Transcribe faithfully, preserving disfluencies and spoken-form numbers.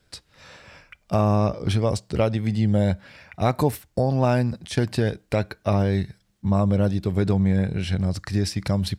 a že vás radi vidíme ako v online čete, tak aj máme radi to vedomie, že nás kdesi kam si